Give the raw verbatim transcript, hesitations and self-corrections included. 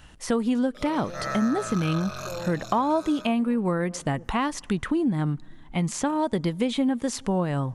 So he looked out, and listening, heard all the angry words that passed between them, and saw the division of the spoil.